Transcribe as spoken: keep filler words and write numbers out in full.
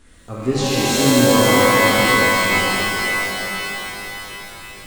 Of this she soon